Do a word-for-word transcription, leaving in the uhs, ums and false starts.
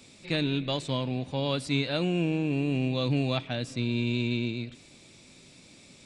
البصر خاسئا وهو حسير